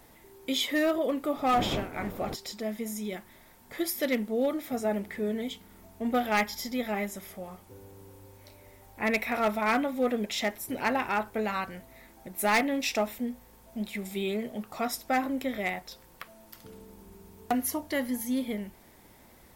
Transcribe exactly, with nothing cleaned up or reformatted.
Ich höre und gehorche, antwortete der Wesir, küsste den Boden vor seinem König und bereitete die Reise vor. Eine Karawane wurde mit Schätzen aller Art beladen, mit seidenen Stoffen und Juwelen und kostbarem Gerät. Dann zog der Wesir hin,